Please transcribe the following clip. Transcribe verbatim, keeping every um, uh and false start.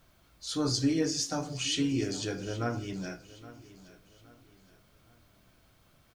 Suas veias estavam cheias de adrenalina.